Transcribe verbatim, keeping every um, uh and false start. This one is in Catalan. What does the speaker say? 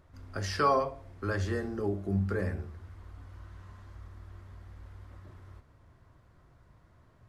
Això la gent no ho comprèn.